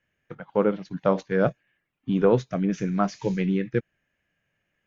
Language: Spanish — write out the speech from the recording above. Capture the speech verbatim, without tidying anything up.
que mejores resultados te da. Y dos, también es el más conveniente